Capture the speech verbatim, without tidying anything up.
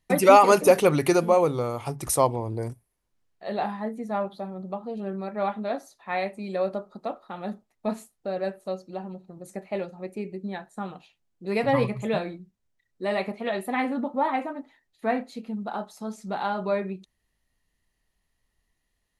انت بقى عملتي كده. اكله قبل كده بقى ولا حالتك صعبه ولا ايه؟ لا، حالتي صعبة بصراحة، ما طبختش غير مرة واحدة بس في حياتي، اللي هو طبخ طبخ عملت باستا ريد صوص بلحمة مفرومة، بس كانت حلوة. صاحبتي ادتني على تسعة من عشرة بجد، هي كانت حلوة قوي. لا لا، كانت حلوة قوي، بس انا عايزة اطبخ بقى، عايزة اعمل فرايد تشيكن بقى بصوص بقى باربيكيو.